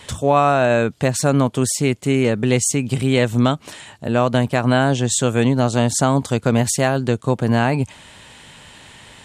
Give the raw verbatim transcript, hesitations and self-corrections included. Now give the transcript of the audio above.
Trois euh, personnes ont aussi été blessées grièvement lors d'un carnage survenu dans un centre commercial de Copenhague.